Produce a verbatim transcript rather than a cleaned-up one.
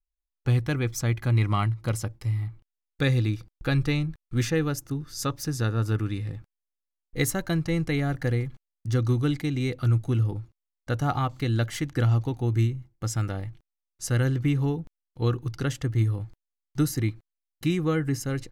बेहतर वेबसाइट का निर्माण कर सकते हैं। पहली, कंटेंट विषय वस्तु सबसे ज़्यादा ज़रूरी है। ऐसा कंटेंट तैयार करें जो गूगल के लिए अनुकूल हो तथा आपके लक्षित ग्राहकों को भी पसंद आए, सरल भी हो और उत्कृष्ट भी हो। दूसरी, कीवर्ड रिसर्च